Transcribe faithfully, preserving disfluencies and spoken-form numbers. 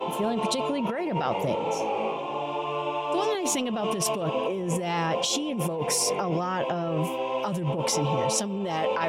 feeling particularly great about things. The one nice thing about this book is that she invokes a lot of other books in here, some that I